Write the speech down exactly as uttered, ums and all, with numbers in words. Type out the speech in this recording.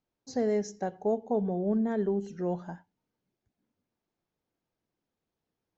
se destacó como una luz roja.